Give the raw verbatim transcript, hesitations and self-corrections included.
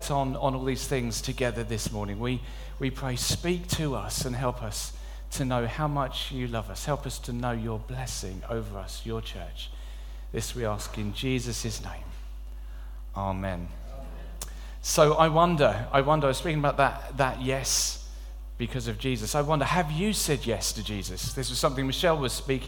On, on all these things together this morning. We we pray, speak to us and help us to know how much you love us. Help us to know your blessing over us, your church. This we ask in Jesus' name. Amen. Amen. So I wonder, I wonder, I was speaking about that, that yes because of Jesus. I wonder, have you said yes to Jesus? This was something Michelle was speaking